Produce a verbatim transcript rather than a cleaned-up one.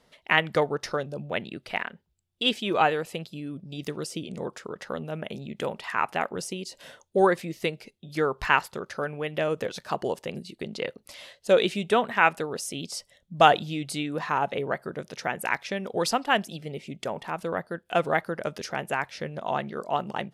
and go return them when you can. If you either think you need the receipt in order to return them and you don't have that receipt, or if you think you're past the return window, there's a couple of things you can do. So if you don't have the receipt, but you do have a record of the transaction, or sometimes even if you don't have the record of record of the transaction on your online